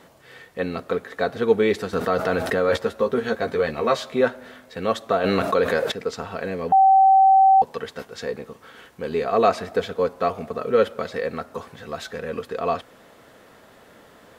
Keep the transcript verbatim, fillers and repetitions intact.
ennakko. Eli käytössä kun viisitoista taitaa nyt käydä, jos tuo tyhjäkäänti veinä laskia, se nostaa ennakko, eli sieltä saadaan enemmän moottorista, että se ei niinku mene liian alas. Ja sitten jos se koittaa humpata ylöspäin se ennakko, niin se laskee reilusti alas.